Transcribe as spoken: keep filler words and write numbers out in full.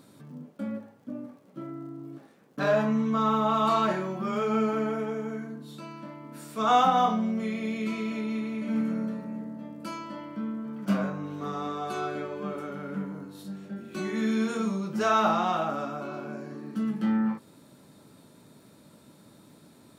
and my words found me, and my words you died.